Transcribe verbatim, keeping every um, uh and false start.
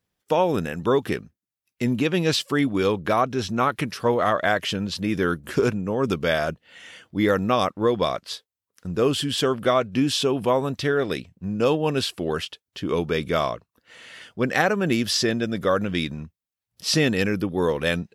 fallen and broken. In giving us free will, God does not control our actions, neither good nor the bad. We are not robots. And those who serve God do so voluntarily. No one is forced to obey God. When Adam and Eve sinned in the Garden of Eden, sin entered the world, and